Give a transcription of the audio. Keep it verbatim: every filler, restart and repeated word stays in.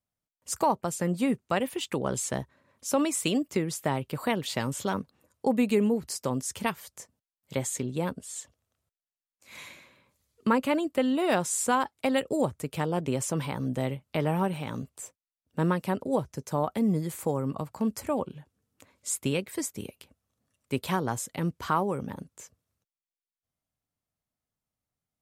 skapas en djupare förståelse som i sin tur stärker självkänslan och bygger motståndskraft, resiliens. Man kan inte lösa eller återkalla det som händer eller har hänt, men man kan återta en ny form av kontroll, steg för steg. Det kallas empowerment.